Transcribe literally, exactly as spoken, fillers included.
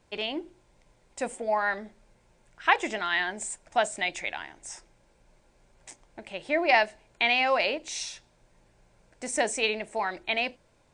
to form hydrogen ions plus nitrate ions. Okay, here we have N A O H dissociating to form Na